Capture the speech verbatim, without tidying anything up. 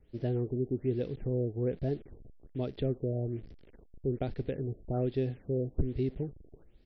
And then I'm going to give you a little tour of Warwick Bent. Might jog um, bring back a bit of nostalgia for some people.